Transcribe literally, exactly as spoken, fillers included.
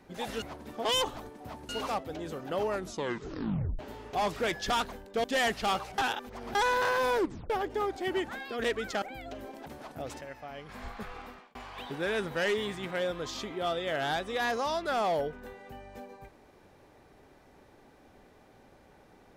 He did just- Oh! Look up, and these are nowhere in sight. Oh, great, Chuck! Don't dare, Chuck! Ah! Ah! Chuck, don't hit me! Don't hit me, Chuck! That was terrifying. Because it is very easy for them to shoot you out of the air, as you guys all know.